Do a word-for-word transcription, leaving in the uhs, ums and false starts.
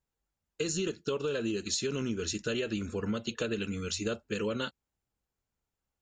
Es director de la Dirección Universitaria de Informática de la Universidad Peruana.